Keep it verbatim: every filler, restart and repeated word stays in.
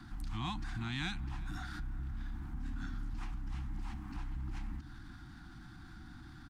Oh, not yet.